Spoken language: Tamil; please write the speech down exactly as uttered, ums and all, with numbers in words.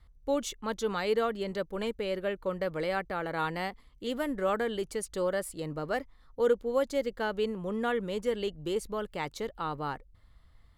புட்ஜ்' மற்றும் 'ஐ-ராட்' என்ற புனைப்பெயர்கள் கொண்ட விளையாட்டாளரான இவன் ராடர்லிச்சஸ் டோரஸ் என்பவர் ஒரு புவர்ட்டோ ரிக்காவின் முன்னாள் மேஜர் லீக் பேஸ்பால் கேச்சர் ஆவார்.